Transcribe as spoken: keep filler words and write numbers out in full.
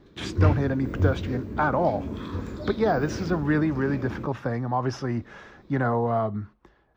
Just don't hit any pedestrian at all. But yeah, this is a really, really difficult thing. I'm obviously, you know, um,